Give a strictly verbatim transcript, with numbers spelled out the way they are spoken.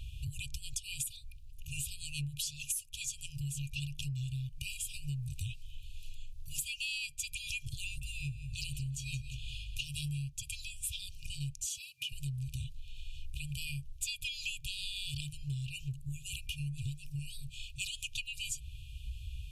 오랫동안 처해서 그 상황에 몹시 익숙해지는 것을 가리켜 말할 때 사용합니다. 우생에 찌들린 얼굴이라든지 바나나 찌들린 삶같이 표현합니다. 그런데 찌들리다라는 말은 올바른 표현이 아니고요. 이런 느낌을 가진